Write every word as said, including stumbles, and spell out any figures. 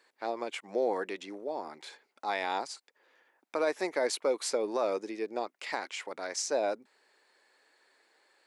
"How much more did you want?" I asked, but I think I spoke so low that he did not catch what I said.